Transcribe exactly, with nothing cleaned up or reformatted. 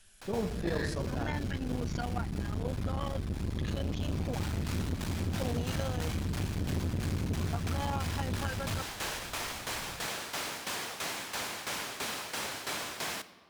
Don't feel so bad แม่งเป็นงูสวรรค์แล้วก็ขึ้นที่หัวตรงนี้เลยแล้วก็ค่อยๆก็จะ